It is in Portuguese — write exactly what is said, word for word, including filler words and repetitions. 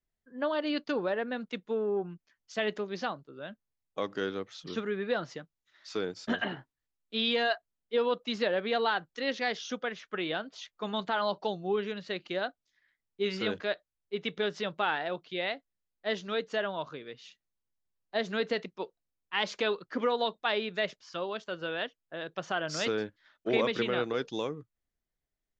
Não era YouTube, era mesmo tipo série de televisão, estás a ver? Ok, já De percebi. sobrevivência. Sim, sim. E uh, eu vou-te dizer, havia lá três gajos super experientes que montaram lá com música e não sei o quê. E diziam Sim. que. E tipo, eles diziam, pá, é o que é. As noites eram horríveis. As noites é tipo. Acho que quebrou logo para aí dez pessoas, estás a ver? A passar a noite. Sim. Porque a imagina, primeira noite logo?